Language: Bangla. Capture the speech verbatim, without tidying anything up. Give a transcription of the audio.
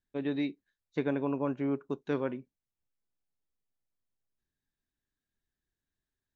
যদি সেখানে কোনো কন্ট্রিবিউট করতে পারি।